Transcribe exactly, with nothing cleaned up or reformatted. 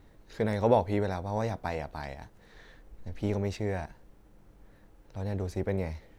คือนายเขาบอกพี่ไปแล้วว่าอย่าไปอย่าไปอ่ะแต่พี่ก็ไม่เชื่อแล้วเนี่ยดูซิเป็นไง